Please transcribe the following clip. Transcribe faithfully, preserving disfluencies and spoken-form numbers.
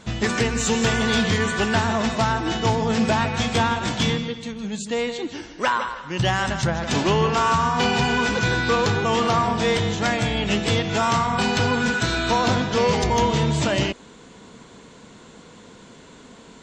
It's been so many years, but now I'm finally going back. You gotta get me to the station, rock me down the track. Roll on, roll, roll on, big train, and get gone, or go insane.